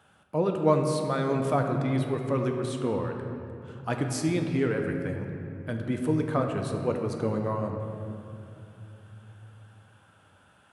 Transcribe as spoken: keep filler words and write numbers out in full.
All at once, my own faculties were fully restored. I could see and hear everything, and be fully conscious of what was going on.